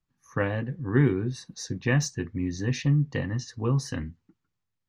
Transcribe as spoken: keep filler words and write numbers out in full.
Fred Roos suggested musician Dennis Wilson.